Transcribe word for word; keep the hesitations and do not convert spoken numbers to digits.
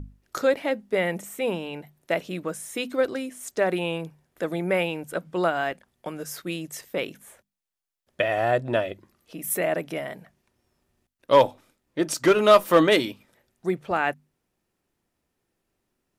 could have been seen that he was secretly studying the remains of blood on the Swede's face. Bad night, he said again. Oh, it's good enough for me, replied